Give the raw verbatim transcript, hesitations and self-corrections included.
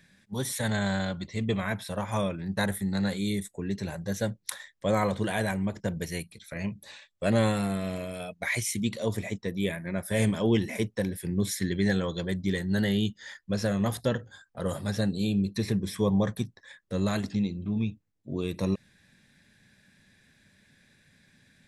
بص انا بتهب معايا بصراحه، لان انت عارف ان انا ايه في كليه الهندسه. فانا على طول قاعد على المكتب بذاكر، فاهم؟ فانا بحس بيك قوي في الحته دي، يعني انا فاهم قوي الحته اللي في النص اللي بين الوجبات دي، لان انا ايه مثلا افطر، اروح مثلا ايه متصل بالسوبر ماركت، طلع لي اتنين اندومي وطلع